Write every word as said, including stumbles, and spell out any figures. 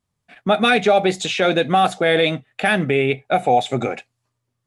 My, my job is to show that mask wearing can be a force for good.